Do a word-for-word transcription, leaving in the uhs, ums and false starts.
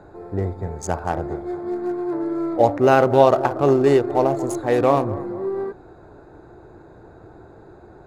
lekin zahardek. Otlar bor aqlli, qolasiz hayron.